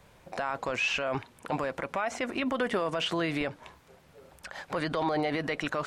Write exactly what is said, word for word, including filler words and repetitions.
також боєприпасів, і будуть важливі повідомлення від декількох